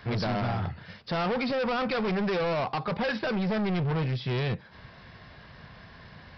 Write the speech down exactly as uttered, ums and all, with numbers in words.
입니다. 자, 호기심 해봐 함께하고 있는데요. 아까 팔삼이사 님이 보내주신